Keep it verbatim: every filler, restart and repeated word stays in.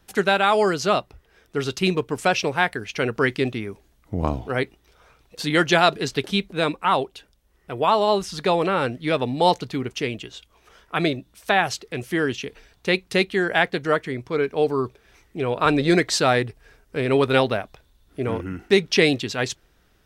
After that hour is up, there's a team of professional hackers trying to break into you. Wow. Right? So your job is to keep them out. And while all this is going on, you have a multitude of changes. I mean, fast and furious. Take take your Active Directory and put it over, you know, on the Unix side, you know, with an L D A P. You know, mm-hmm. big changes. I